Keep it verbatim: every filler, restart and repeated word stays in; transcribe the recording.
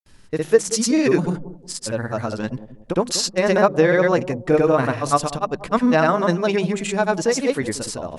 If it's you, said her husband, don't stand up there like a goat on a housetop, but come down and let me hear what you have to say for yourself.